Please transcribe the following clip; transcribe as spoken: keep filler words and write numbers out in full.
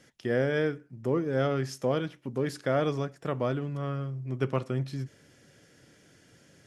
Que é, dois, é a história, tipo, dois caras lá que trabalham na, no departamento de